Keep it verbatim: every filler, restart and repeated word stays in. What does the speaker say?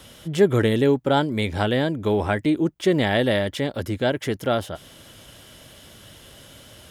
राज्य घडयले उपरांत मेघालयांत गौहाटी उच्च न्यायालयाचें अधिकारक्षेत्र आसा.